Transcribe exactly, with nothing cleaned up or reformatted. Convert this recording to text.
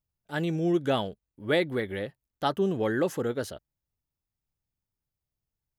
आनी मूळ गांव, वेगवेगळे, तातूंत व्हडलो फरक आसा.